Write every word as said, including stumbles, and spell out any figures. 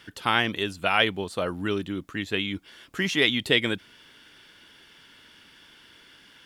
Your time is valuable, so I really do appreciate you appreciate you taking the